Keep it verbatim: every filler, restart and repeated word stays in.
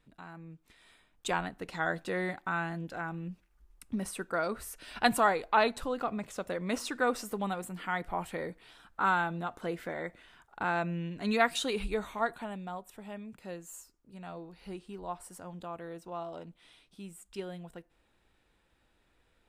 um, Janet the character and um, Mister Gross. And sorry, I totally got mixed up there. Mister Gross is the one that was in Harry Potter, um, not Playfair. Um, and you actually, your heart kind of melts for him because, you know, he, he lost his own daughter as well, and he's dealing with like